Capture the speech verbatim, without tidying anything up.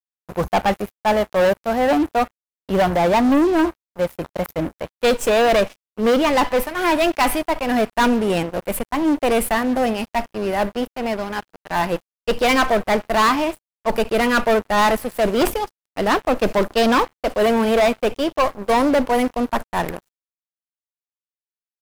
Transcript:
Nos gusta participar de todos estos eventos y donde haya niños, decir presente. ¡Qué chévere! Miriam, las personas allá en casita que nos están viendo, que se están interesando en esta actividad Vísteme, Dona tu Traje, que quieran aportar trajes o que quieran aportar sus servicios, ¿verdad? Porque ¿por qué no? Se pueden unir a este equipo. ¿Dónde pueden contactarlos?